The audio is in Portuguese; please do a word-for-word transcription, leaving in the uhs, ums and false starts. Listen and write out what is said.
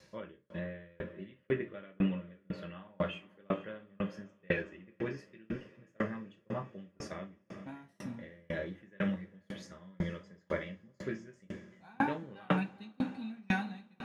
Olha, eh, ele foi declarado um monumento nacional, acho que foi lá pra mil novecentos e dez, e depois desse período que começaram realmente a tomar conta, sabe? Ah, sim. Eh, aí fizeram uma reconstrução em mil novecentos e quarenta, umas coisas assim. Ah, Então, lá mas tem pouquinho já, né?